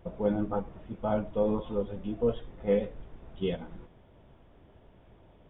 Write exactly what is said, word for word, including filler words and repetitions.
Pueden participar todos los equipos que quieran.